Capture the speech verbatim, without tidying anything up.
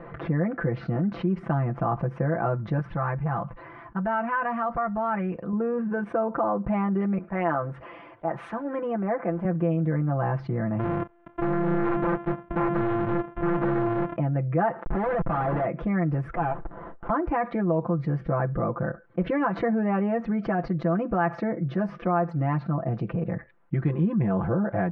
Kiran Krishnan, Chief Science Officer of Just Thrive Health, about how to help our body lose the so-called pandemic pounds that so many Americans have gained during the last year and a half. And the Gut Fortify that Kiran discussed, contact your local Just Thrive broker. If you're not sure who that is, reach out to Joni Blackster, Just Thrive's National Educator. You can email her at